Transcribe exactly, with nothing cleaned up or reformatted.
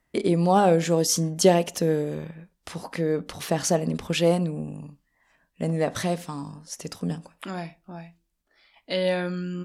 Et moi, je re-signe direct pour, que, pour faire ça l'année prochaine ou l'année d'après. Enfin, c'était trop bien, quoi. Ouais, ouais. Et euh,